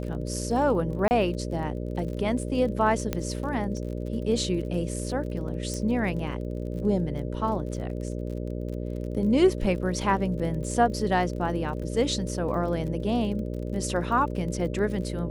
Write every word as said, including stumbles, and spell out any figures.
become so enraged that, against the advice of his friends, he issued a circular sneering at women in politics. The newspapers having been subsidized by the opposition so early in the game, Mister Hopkins had driven to